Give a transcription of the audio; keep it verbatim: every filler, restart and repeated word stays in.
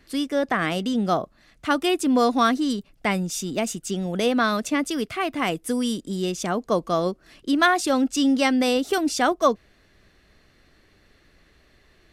水果大的礼物。头家真无欢喜，但是也是真有礼貌，请这位太太注意伊的小狗狗。伊马上真严厉向小狗。